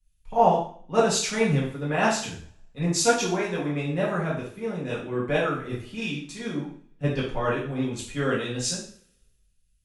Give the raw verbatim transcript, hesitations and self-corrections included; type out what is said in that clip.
Paul, let us train him for the master, and in such a way that we may never have the feeling that it were better if he, too, had departed when he was pure and innocent.